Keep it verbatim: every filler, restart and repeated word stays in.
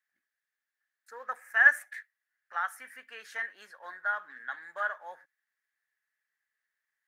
So the first classification is on the number of